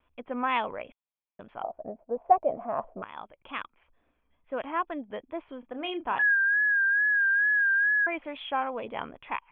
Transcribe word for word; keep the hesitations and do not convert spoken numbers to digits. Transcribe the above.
it's a mile race themselves, and it's the second half mile that counts. So it happened that this was the main thought. Racers shot away down the track.